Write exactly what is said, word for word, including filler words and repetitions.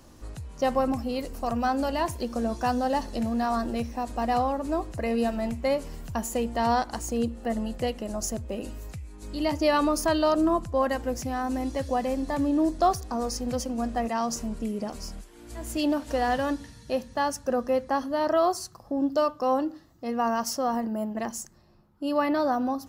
Ya podemos ir formándolas y colocándolas en una bandeja para horno previamente aceitada, así permite que no se pegue. Y las llevamos al horno por aproximadamente cuarenta minutos a doscientos cincuenta grados centígrados. Así nos quedaron estas croquetas de arroz junto con el bagazo de almendras. Y bueno, damos